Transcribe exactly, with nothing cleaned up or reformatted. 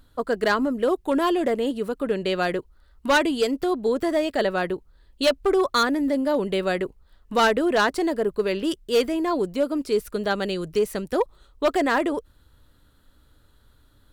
ఒక గ్రామంలో కుణాళుడనే యువకుడుండేవాడు. వాడు ఎంతో భూతదయ కలవాడు. ఎప్పుడూ ఆనందంగా ఉండేవాడు. వాడు రాచనగరుకు వెళ్ళి ఏదైనా ఉద్యోగం చేసుకుందామనే ఉద్దేశంతో ఒకనాడు